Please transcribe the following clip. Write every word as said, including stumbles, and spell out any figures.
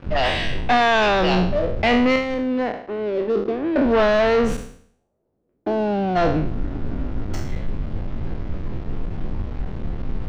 Yeah. Um, and then uh, the dad was, um,